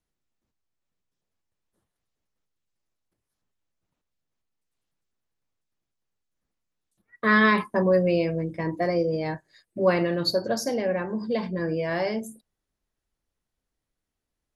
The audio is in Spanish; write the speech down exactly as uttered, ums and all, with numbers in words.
Ah, está muy bien, me encanta la idea. Bueno, nosotros celebramos las Navidades